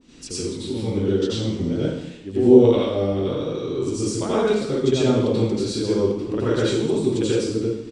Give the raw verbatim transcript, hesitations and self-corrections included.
условно говоря, как шампунь, да? Его э, засыпают в такой чан, потом это все дело прокачивает воздух, получается, вот этот